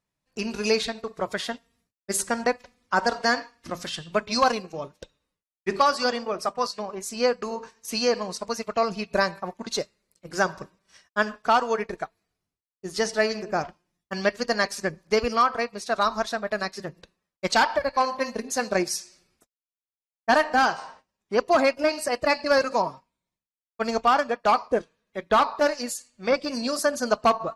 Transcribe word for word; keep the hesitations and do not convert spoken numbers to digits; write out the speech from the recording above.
in relation to profession, misconduct other than profession, but you are involved. Because you are involved, suppose no, a C A do, C A no, suppose if at all he drank, example, and car oditrika, is just driving the car and met with an accident. They will not write Mister Ram Harsha met an accident. A chartered accountant drinks and drives. Correct? Epo headlines attractive. Doctor. A doctor is making nuisance in the pub.